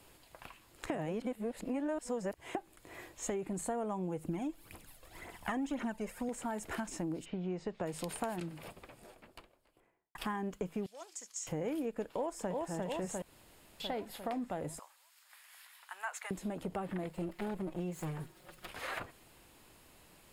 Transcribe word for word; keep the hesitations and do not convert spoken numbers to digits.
So you can sew along with me, and you have your full-size pattern which you use with Bosul foam. And if you wanted to, you could also, also purchase also shapes from Bosul, and that's going to make your bag making even easier.